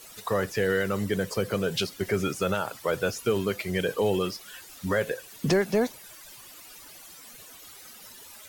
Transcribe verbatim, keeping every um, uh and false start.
Criterion, I'm going to click on it just because it's an ad, right? They're still looking at it all as Reddit. They're, they're,